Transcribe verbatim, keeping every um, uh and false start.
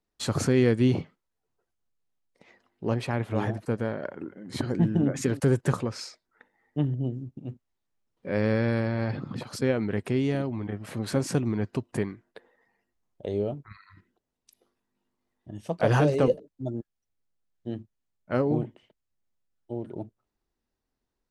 الشخصية دي، والله مش عارف، الواحد ايوه. ابتدى الشخ... الأسئلة ابتدت تخلص. آه... شخصية أمريكية ومن في مسلسل من التوب عشرة. ايوه، يعني فكر كده هل طب ايه من... مم. أقول قول قول قول.